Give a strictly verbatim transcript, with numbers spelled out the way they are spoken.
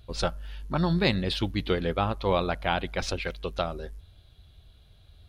ma non venne subito elevato alla carica sacerdotale.